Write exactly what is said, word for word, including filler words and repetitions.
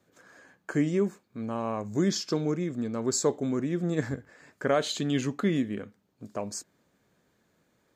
Київ на вищому рівні, на високому рівні краще, ніж у Києві. Там